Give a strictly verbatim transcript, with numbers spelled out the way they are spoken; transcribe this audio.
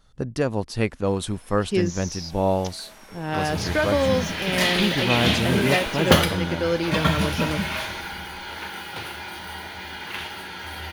The devil take those who first His, invented balls. Uh, struggles and I think that sort of ability to know when someone